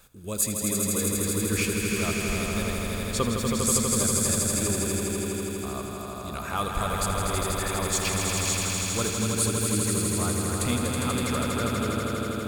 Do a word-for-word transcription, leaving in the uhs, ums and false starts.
What's he dealing with his leadership throughout the pandemic? Some of the things that deal with, um, you know, how the product's updated, how it's changed, what it means for the future of live entertainment, how they drive revenue.